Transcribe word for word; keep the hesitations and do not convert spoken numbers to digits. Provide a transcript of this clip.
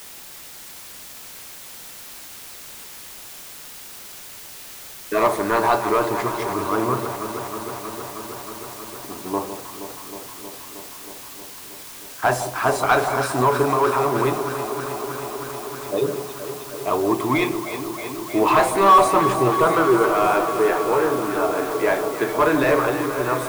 تعرف ان انا لحد دلوقتي ما شفتش اوبنهايمر؟ والله حاسس حاسس عارف حاسس ان هو فيلم اول حاجه ممل او طويل، وحاسس ان انا اصلا مش مهتم بحوار يعني بحوار اللي قايم عليه في نفسه